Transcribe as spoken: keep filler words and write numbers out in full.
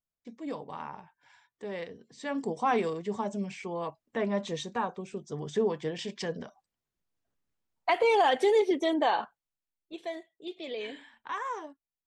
就不有吧？对，虽然古话有一句话这么说，但应该只是大多数植物，所以我觉得是真的哎，对了，真的是真的，一分一比零。啊。